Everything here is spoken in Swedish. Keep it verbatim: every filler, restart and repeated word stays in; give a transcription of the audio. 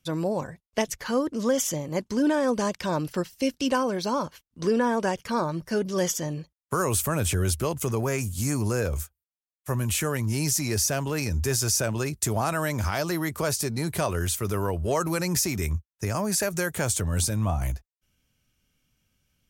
or more. That's code LISTEN at Blue Nile dot com for fifty dollars off. Blue Nile dot com, code LISTEN. Burrow's furniture is built for the way you live. From ensuring easy assembly and disassembly to honoring highly requested new colors for their award-winning seating, they always have their customers in mind.